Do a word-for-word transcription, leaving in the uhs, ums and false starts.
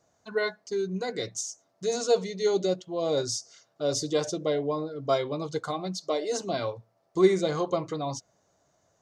Direct to nuggets. This is a video that was uh, suggested by one by one of the comments by Ismail. Please, I hope I'm pronouncing